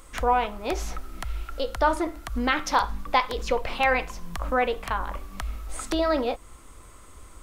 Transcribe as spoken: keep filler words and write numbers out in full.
trying this, it doesn't matter that it's your parents' credit card. Stealing it